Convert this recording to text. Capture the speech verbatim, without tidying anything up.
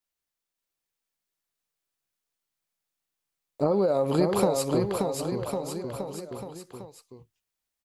Ah ouais, un vrai prince, quoi. Un vrai prince, vrai prince, vrai prince, vrai prince, quoi.